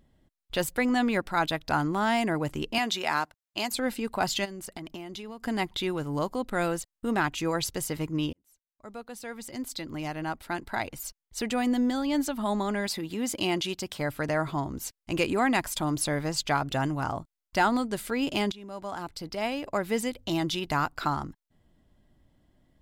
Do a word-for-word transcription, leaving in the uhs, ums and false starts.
Just bring them your project online or with the Angie app, answer a few questions, and Angie will connect you with local pros who match your specific needs. Or book a service instantly at an upfront price. So join the millions of homeowners who use Angie to care for their homes and get your next home service job done well. Download the free Angie mobile app today or visit Angie dot com.